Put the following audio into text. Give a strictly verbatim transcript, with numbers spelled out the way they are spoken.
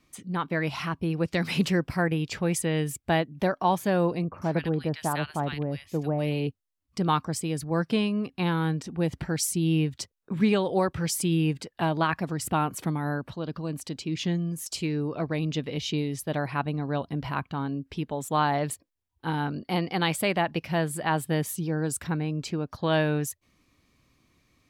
not very happy with their major party choices, but they're also incredibly, incredibly dissatisfied, dissatisfied with the way, way democracy is working and with perceived, real or perceived, uh, lack of response from our political institutions to a range of issues that are having a real impact on people's lives. Um, and, and I say that because as this year is coming to a close,